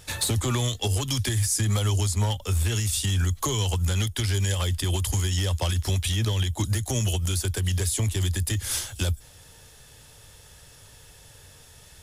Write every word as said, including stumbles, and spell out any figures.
Ce que l'on redoutait, c'est malheureusement vérifié. Le corps d'un octogénaire a été retrouvé hier par les pompiers dans les décombres de cette habitation qui avait été la